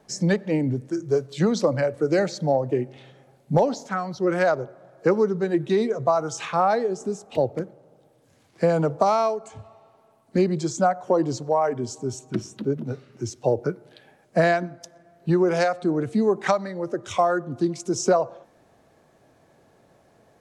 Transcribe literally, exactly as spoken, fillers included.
This nickname that, the, that Jerusalem had for their small gate. Most towns would have it. It would have been a gate about as high as this pulpit and about maybe just not quite as wide as this, this, this pulpit. And you would have to, if you were coming with a cart and things to sell,